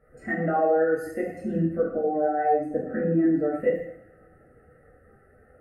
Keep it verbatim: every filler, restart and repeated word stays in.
ten dollars, fifteen dollars for polarized. The premiums are fifty.